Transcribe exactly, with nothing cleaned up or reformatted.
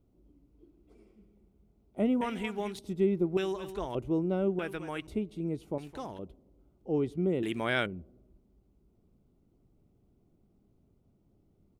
Anyone who wants to do the will of God will know whether my teaching is from God or is merely my own.